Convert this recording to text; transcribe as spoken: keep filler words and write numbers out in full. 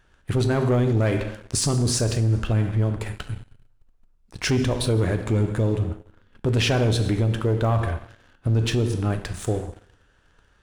It was now growing late. The sun was setting in the plain beyond Ketley. The treetops overhead glowed golden, but the shadows had begun to grow darker, and the chill of the night to fall.